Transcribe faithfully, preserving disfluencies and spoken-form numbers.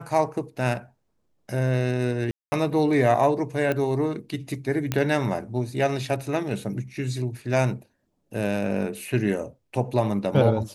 kalkıp da e, Anadolu'ya, Avrupa'ya doğru gittikleri bir dönem var. Bu yanlış hatırlamıyorsam üç yüz yıl falan e, sürüyor toplamında Moğol Evet.